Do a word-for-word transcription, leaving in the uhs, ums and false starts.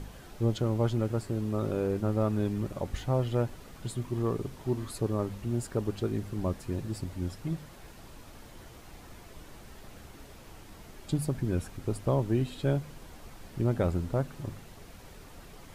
Zaznaczają ważne dla klasy na, na danym obszarze. Przesuń kursor na pinski, aby czytać informacje. Gdzie są pinski? Czym są pinski? To jest to, wyjście i magazyn, tak?